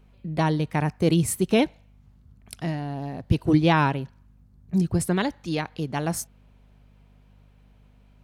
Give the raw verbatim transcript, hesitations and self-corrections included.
dalle caratteristiche eh, peculiari di questa malattia e dalla storia